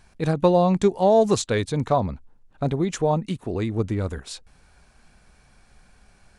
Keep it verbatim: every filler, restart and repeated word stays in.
It had belonged to all the states in common, and to each one equally with the others.